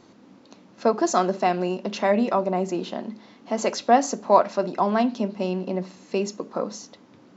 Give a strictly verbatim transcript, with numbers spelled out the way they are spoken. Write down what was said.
Focus on the Family, a charity organisation, has expressed support for the online campaign in a Facebook post.